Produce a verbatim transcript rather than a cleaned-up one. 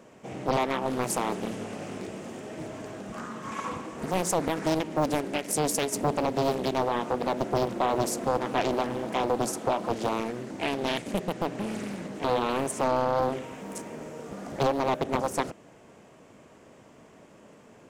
Wala na akong masabi. Kaya sobrang init po dyan, exercise po talaga yung ginawa ko. Grabe po yung pawis ko, nakailang calories po ako dyan. And ayan, so ayun, malapit na ako sa